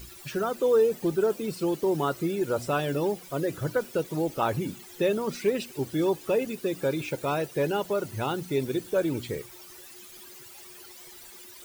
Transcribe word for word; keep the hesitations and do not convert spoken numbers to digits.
નિષ્ણાતોએ કુદરતી સ્રોતોમાંથી રસાયણો અને ઘટક તત્વો કાઢી તેનો શ્રેષ્ઠ ઉપયોગ કઈ રીતે કરી શકાય તેના પર ધ્યાન કેન્દ્રિત કર્યું છે.